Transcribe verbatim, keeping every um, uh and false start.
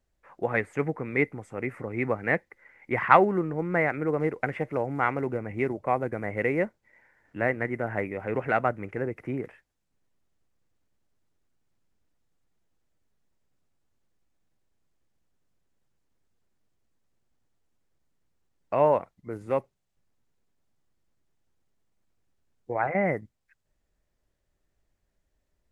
وهيصرفوا كمية مصاريف رهيبة هناك، يحاولوا ان هم يعملوا جماهير. انا شايف لو هم عملوا جماهير وقاعدة جماهيرية، لا النادي ده هي... هيروح لأبعد من كده بكتير. اه بالظبط. وعاد.